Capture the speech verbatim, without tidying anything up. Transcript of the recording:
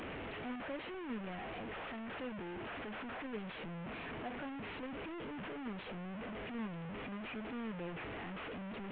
and social media exacerbates the situation by conflicting information with opinion and treating this as entertainment.